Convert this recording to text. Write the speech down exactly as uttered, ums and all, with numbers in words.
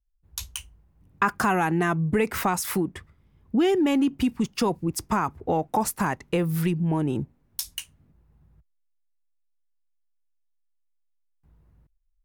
Akara na breakfast food wey many people chop with pap or custard every morning.